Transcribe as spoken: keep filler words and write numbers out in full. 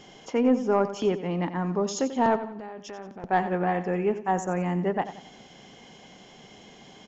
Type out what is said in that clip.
طی ذاتی بین انباشت کربن در جو و بهره‌برداری فزاینده و